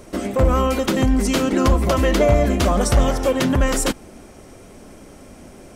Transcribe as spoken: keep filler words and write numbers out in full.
For all the things you do for me daily, gonna start spreading the message.